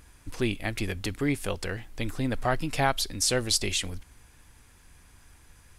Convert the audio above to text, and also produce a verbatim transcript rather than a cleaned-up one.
Complete, empty the debris filter, then clean the parking caps and service station with